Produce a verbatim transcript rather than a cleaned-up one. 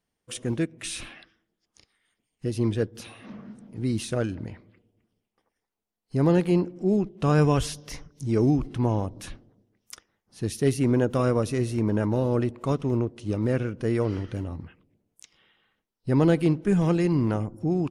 kakskümmend üks, esimesed viis salmi. Ja ma nägin uut taevast ja uut maad, sest esimene taevas ja esimene maa olid kadunud ja merd ei olnud enam. Ja ma nägin püha linna, uut